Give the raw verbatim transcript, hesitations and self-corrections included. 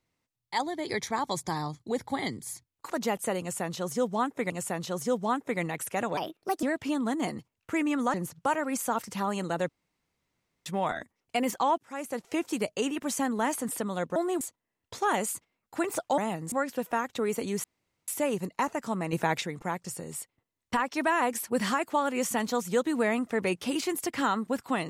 Elevate your travel style with Quince. All the jet-setting essentials you'll want for your essentials you'll want for your next getaway, like European linen, premium London's buttery soft Italian leather, more, and is all priced at fifty to eighty percent less than similar brands. Plus, Quince brands works with factories that use safe and ethical manufacturing practices. Pack your bags with high-quality essentials you'll be wearing for vacations to come with Quince.